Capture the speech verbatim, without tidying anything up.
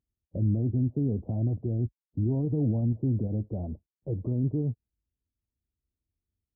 Emergency or time of day, you're the ones who get it done. At Grainger,